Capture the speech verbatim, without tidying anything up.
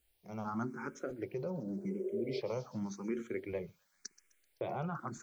انا عملت حادثه قبل كده وبيركبوا لي شرايح ومسامير في رجلي. فانا حرفيا